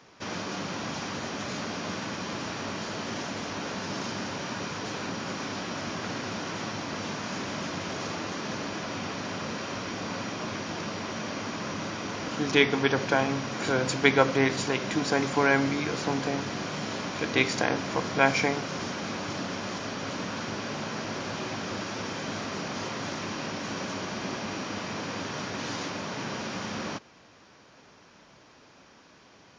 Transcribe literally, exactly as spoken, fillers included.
It will take a bit of time because it's a big update. It's like two seventy-four M B or something, so it takes time for flashing.